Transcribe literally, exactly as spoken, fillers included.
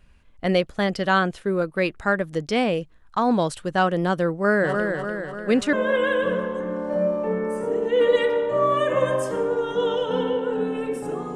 and they planted on through a great part of the day, almost without another word. Winter...